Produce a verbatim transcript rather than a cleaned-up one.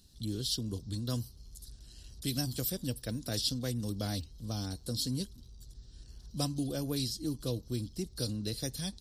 giữa xung đột Biển Đông. Việt Nam cho phép nhập cảnh tại sân bay Nội Bài và Tân Sơn Nhất. Bamboo Airways yêu cầu quyền tiếp cận để khai thác